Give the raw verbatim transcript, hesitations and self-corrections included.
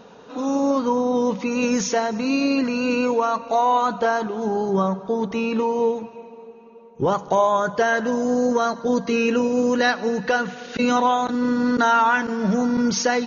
أوذوا في سبيلي وقاتلوا وقتلوا وقاتلوا وقتلوا لأكفرن عنهم سيئاتهم